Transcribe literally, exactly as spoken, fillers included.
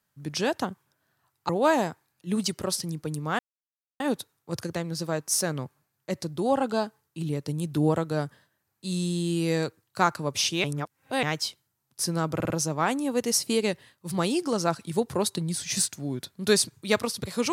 бюджета. Второе, люди просто не понимают, вот когда им называют цену, это дорого или это недорого, и как вообще понять ценообразование в этой сфере. В моих глазах его просто не существует. Ну, то есть я просто прихожу